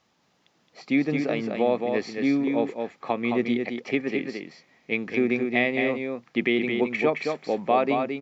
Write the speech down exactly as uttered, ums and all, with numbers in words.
Students are involved in a slew of community activities, including annual debating workshops for budding